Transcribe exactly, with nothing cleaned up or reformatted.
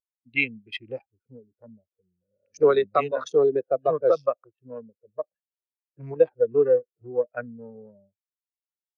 دين باش يلاحظوا شنو اللي ثم شنو اللي يطبق شنو اللي ما يطبقش شنو يطبق شنو ما يطبق. الملاحظة الأولى هو أنه